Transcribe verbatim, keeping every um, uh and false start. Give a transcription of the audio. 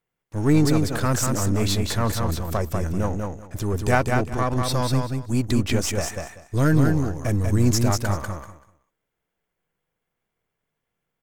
Marines are the constant our nation counts on to fight the unknown, and through adaptable problem solving, we do just that. Learn more at marines dot com.